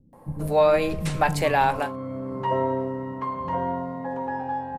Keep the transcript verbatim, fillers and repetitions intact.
Vuoi macelarla?